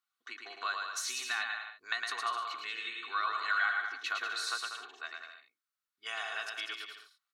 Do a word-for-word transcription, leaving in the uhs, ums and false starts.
people, but seeing that mental health community grow and interact with each other is such a cool thing. Yeah, that's beautiful.